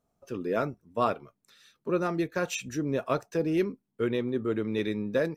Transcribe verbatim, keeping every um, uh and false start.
hatırlayan var mı? Buradan birkaç cümle aktarayım. Önemli bölümlerinden